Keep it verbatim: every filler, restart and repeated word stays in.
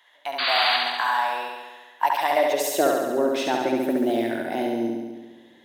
And then I I kind of just start workshopping from there. And